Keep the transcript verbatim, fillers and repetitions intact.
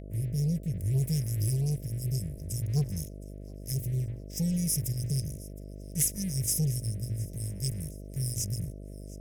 नेपालीको भूमिका निभाउनका लागि जगदपले आफ्नो शौर्य सफलताले स्पेन अफ सोलहमा गर्न प्रयोग गर्ने प्रयास गरे।